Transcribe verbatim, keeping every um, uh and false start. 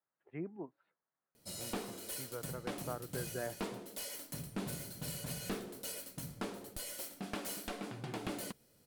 Tribos? É impossível atravessar o deserto.